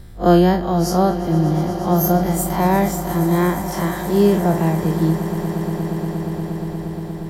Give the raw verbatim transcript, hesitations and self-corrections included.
باید آزاد بمونه، آزاد از ترس، طمع، تحقیر و بردگی.